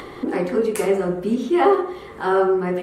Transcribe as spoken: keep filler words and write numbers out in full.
I told you guys I'll be here. Um, my